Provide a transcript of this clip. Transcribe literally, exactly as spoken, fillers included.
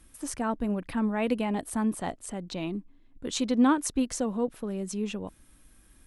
The scalping would come right again at sunset, said Jane, but she did not speak so hopefully as usual.